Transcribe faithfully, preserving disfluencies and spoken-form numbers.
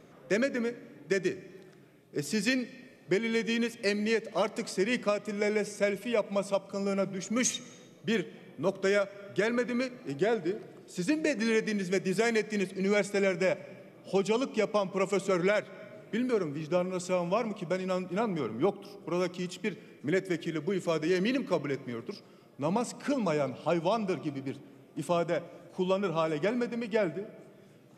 Demedi mi? Dedi. E sizin belirlediğiniz emniyet artık seri katillerle selfie yapma sapkınlığına düşmüş bir noktaya gelmedi mi? E geldi. Sizin belirlediğiniz ve dizayn ettiğiniz üniversitelerde hocalık yapan profesörler, bilmiyorum vicdanına sığan var mı ki, ben inan, inanmıyorum, yoktur. Buradaki hiçbir milletvekili bu ifadeyi eminim kabul etmiyordur. Namaz kılmayan hayvandır gibi bir ifade kullanır hale gelmedi mi? Geldi.